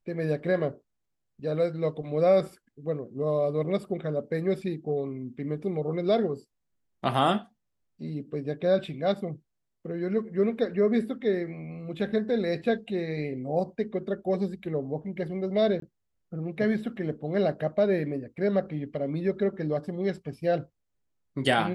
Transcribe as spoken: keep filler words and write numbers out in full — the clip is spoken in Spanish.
de media crema. Ya lo, lo acomodas, bueno, lo adornas con jalapeños y con pimientos morrones largos. Ajá. Y pues ya queda el chingazo. Pero yo, yo nunca, yo he visto que mucha gente le echa que note que otra cosa, así que lo mojen, que es un desmadre. Pero nunca he visto que le pongan la capa de media crema, que para mí yo creo que lo hace muy especial. Ya.